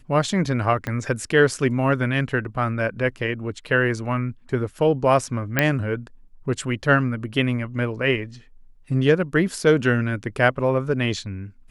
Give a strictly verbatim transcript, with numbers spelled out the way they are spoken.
Washington Hawkins had scarcely more than entered upon that decade which carries one to the full blossom of manhood, which we term the beginning of middle age, and yet a brief sojourn at the capital of the nation